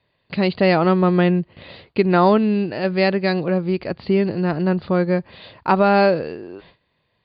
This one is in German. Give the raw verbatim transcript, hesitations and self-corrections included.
kann ich da ja auch nochmal meinen genauen äh, Werdegang oder Weg erzählen in einer anderen Folge. Aber